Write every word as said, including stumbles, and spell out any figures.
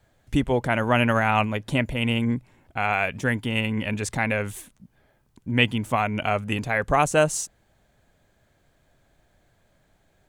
people kind of running around, like campaigning, uh, drinking, and just kind of making fun of the entire process.